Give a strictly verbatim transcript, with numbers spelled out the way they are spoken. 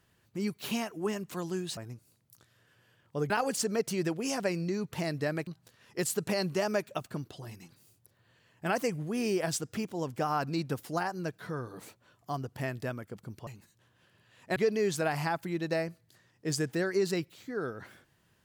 I mean, you can't win for losing. Well, I would submit to you that we have a new pandemic. It's the pandemic of complaining. And I think we, as the people of God, need to flatten the curve on the pandemic of complaining. And the good news that I have for you today is that there is a cure